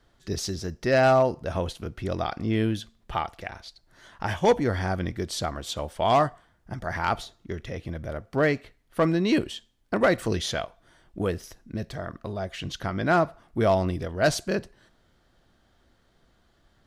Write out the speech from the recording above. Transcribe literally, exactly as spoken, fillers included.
This is Adele, the host of Appeal dot news podcast. I hope you're having a good summer so far, and perhaps you're taking a bit of break from the news, and rightfully so. With midterm elections coming up, we all need a respite.